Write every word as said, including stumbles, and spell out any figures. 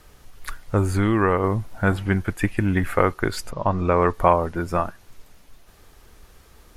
Azzurro has been particularly focused on lower power design.